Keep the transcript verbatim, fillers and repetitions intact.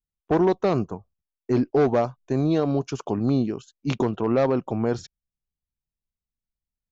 Por lo tanto, el Oba tenía muchos colmillos y controlaba el comercio.